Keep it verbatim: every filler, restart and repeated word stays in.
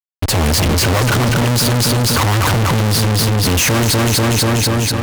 insurance companies, car companies, insurance